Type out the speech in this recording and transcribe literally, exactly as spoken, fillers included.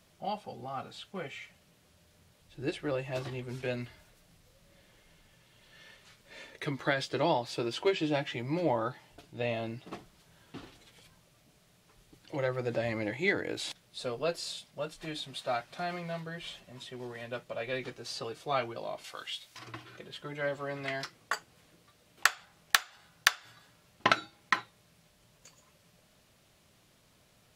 awful lot of squish. So this really hasn't even been compressed at all. So the squish is actually more than whatever the diameter here is. So let's let's do some stock timing numbers and see where we end up, but I gotta get this silly flywheel off first. Get a screwdriver in there.